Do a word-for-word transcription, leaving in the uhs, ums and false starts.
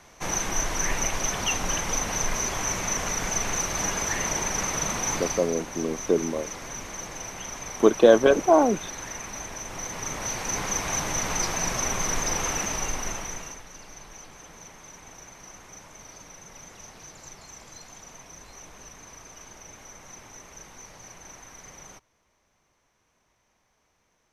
Exatamente, no ser humano. Porque é verdade.